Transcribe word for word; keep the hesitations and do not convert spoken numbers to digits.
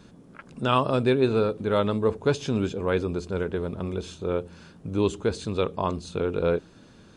Now, uh, there is a there are a number of questions which arise on this narrative, and unless uh, those questions are answered, uh,